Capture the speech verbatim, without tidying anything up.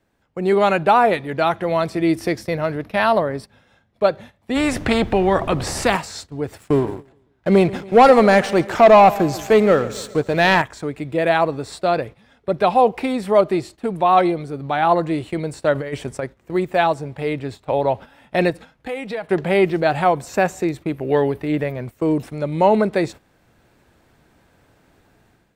When you go on a diet, your doctor wants you to eat sixteen hundred calories. But these people were obsessed with food. I mean, one of them actually cut off his fingers with an axe so he could get out of the study. But the whole Keyes wrote these two volumes of the Biology of Human Starvation. It's like three thousand pages total. And it's page after page about how obsessed these people were with eating and food from the moment they